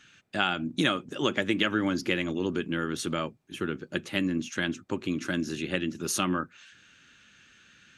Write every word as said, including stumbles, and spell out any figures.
Um, you know, look, I think everyone's getting a little bit nervous about sort of attendance trends, booking trends as you head into the summer.